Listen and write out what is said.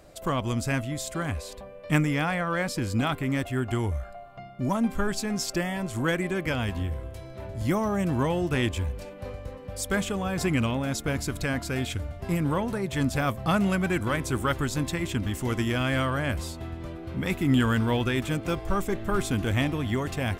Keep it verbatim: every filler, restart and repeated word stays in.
Problems have you stressed, and the I R S is knocking at your door. One person stands ready to guide you. Your Enrolled Agent. Specializing in all aspects of taxation, enrolled agents have unlimited rights of representation before the I R S, making your enrolled agent the perfect person to handle your taxes.